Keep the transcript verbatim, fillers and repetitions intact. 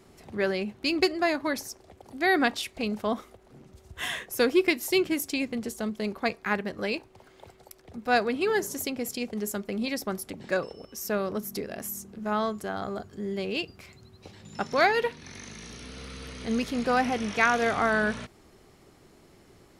really. Being bitten by a horse, very much painful. So he could sink his teeth into something quite adamantly. But when he wants to sink his teeth into something, he just wants to go. So let's do this. Valdel Lake. Upward. And we can go ahead and gather our